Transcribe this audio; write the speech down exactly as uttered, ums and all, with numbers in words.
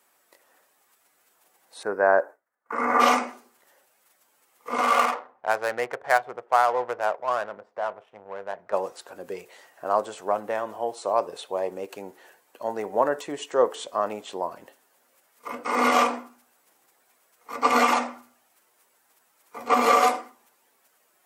so that as I make a pass with the file over that line, I'm establishing where that gullet's going to be. And I'll just run down the whole saw this way, making only one or two strokes on each line.